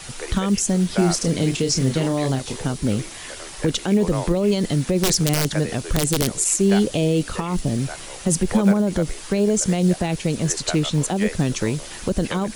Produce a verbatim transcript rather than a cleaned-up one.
Thompson, Houston, Inches, and the General Electric Company, which under the brilliant and vigorous management of President C A Coffin has become one of the greatest manufacturing institutions of the country, with an output